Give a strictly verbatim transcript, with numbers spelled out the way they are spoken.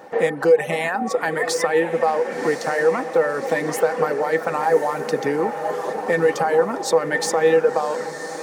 in good hands. I'm excited about retirement. There are things that my wife and I want to do in retirement, so I'm excited about